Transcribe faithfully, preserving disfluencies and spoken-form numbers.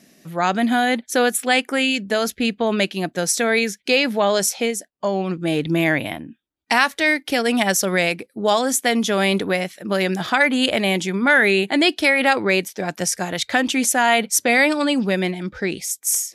Robin Hood. So it's likely those people making up those stories gave Wallace his own maid Marian. After killing Haselrig, Wallace then joined with William the Hardy and Andrew Murray, and they carried out raids throughout the Scottish countryside, sparing only women and priests.